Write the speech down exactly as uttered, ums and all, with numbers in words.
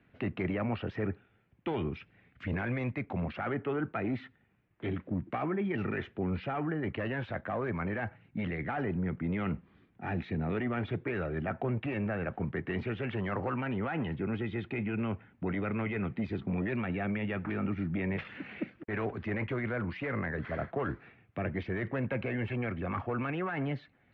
que queríamos hacer todos. Finalmente, como sabe todo el país, el culpable y el responsable de que hayan sacado de manera ilegal, en mi opinión, al senador Iván Cepeda de la contienda, de la competencia, es el señor Holman Ibáñez. Yo no sé si es que ellos no, Bolívar no oye noticias, como vive en Miami allá cuidando sus bienes, pero tienen que oír la Luciérnaga y Caracol, para que se dé cuenta que hay un señor que se llama Holman Ibáñez,